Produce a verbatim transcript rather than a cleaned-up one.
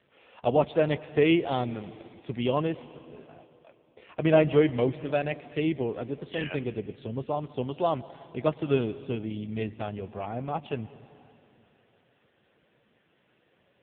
I watched N X T, and to be honest, I mean, I enjoyed most of N X T, but I did the same yeah. thing I did with SummerSlam. SummerSlam, it got to the to the Miz Daniel Bryan match, and